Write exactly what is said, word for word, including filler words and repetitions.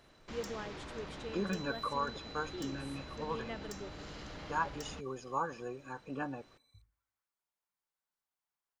be obliged to exchange Even the court's First Amendment holding, that issue was largely academic.